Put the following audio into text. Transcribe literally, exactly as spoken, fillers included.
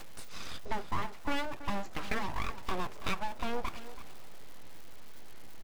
The first one is the high one, and it's everything that